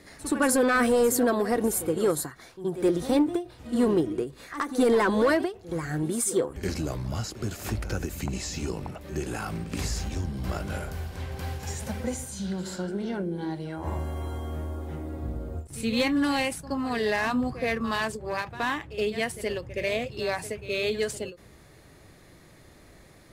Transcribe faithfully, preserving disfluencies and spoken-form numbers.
Su personaje es una mujer misteriosa, inteligente y humilde, a quien la mueve la ambición. Es la más perfecta definición de la ambición humana. Está precioso, es millonario. Si bien no es como la mujer más guapa, ella se lo cree y hace que ellos se lo